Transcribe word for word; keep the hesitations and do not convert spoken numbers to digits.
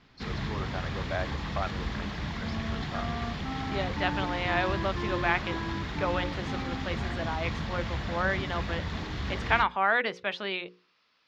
So it's cool to kind of go back and find little things that you missed the first time. Yeah, definitely. I would love to go back and go into some of the places that I explored before, you know, but it's kind of hard, especially